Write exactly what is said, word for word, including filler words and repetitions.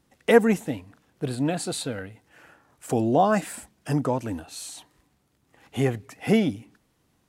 everything that is necessary for life and godliness. He, he